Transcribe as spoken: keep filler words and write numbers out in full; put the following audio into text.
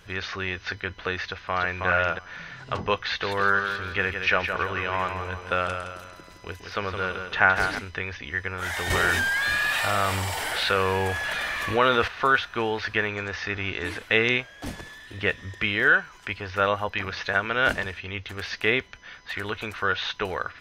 Obviously, it's a good place to find uh, a bookstore and get a jump early on with uh, with some of the tasks and things that you're going to need to learn. Um, so, one of the first goals of getting in the city is A, get beer, because that'll help you with stamina, and if you need to escape, so you're looking for a store.